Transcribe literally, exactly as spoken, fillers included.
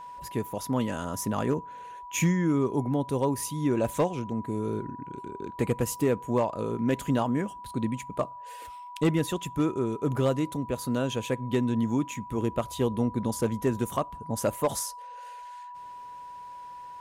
parce que forcément il y a un scénario. Tu euh, augmenteras aussi euh, la forge, donc euh, le, ta capacité à pouvoir euh, mettre une armure, parce qu'au début tu peux pas. Et bien sûr tu peux euh, upgrader ton personnage à chaque gain de niveau, tu peux répartir donc dans sa vitesse de frappe, dans sa force.